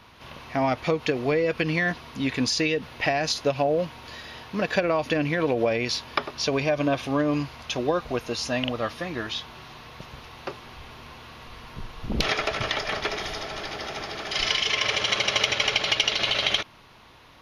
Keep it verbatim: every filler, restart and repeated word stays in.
how I poked it way up in here. You can see it past the hole. I'm going to cut it off down here a little ways so we have enough room to work with this thing with our fingers.